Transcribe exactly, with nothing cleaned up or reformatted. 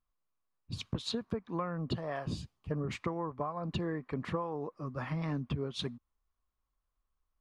Specific learned tasks can restore voluntary control of the hand to its